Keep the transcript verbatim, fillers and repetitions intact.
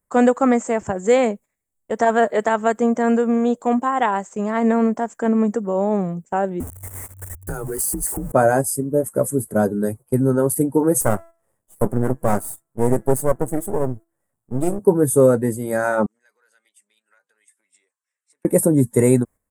quando eu comecei a fazer, eu tava, eu tava tentando me comparar, assim, ai, não, não tá ficando muito bom, sabe? Ah, mas se se comparar, você sempre vai ficar frustrado, né? Querendo ou não, você tem que começar. Acho que é o primeiro passo. E aí depois você vai aperfeiçoando. Ninguém começou a desenhar milagrosamente bem durante a noite pro dia. Sempre questão de treino.